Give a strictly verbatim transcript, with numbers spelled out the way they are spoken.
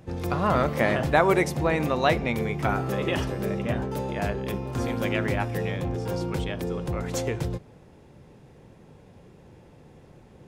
Oh, okay. Yeah. That would explain the lightning we caught right yeah. yesterday. Yeah, yeah. It seems like every afternoon this is what you have to look forward to.